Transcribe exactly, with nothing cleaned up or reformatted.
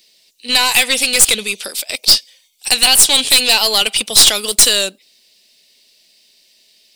not everything is going to be perfect. And that's one thing that a lot of people struggle to